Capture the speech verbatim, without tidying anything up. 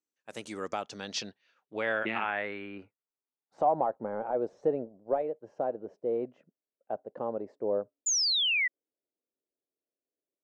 I think you were about to mention, where yeah. I saw Marc Maron. I was sitting right at the side of the stage at the Comedy Store.